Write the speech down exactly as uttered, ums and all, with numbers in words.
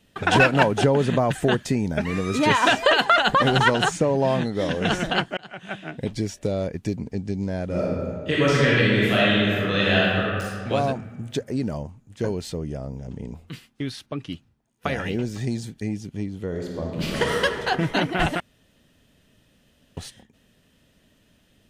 Joe, no, Joe was about fourteen. I mean, it was yeah. just it was so long ago. It, was, it just uh, it didn't it didn't add up. It wasn't going to make me fight even really that. Well, it? you know, Joe was so young. I mean, he was spunky, fiery. Yeah, he was. He's he's he's very spunky.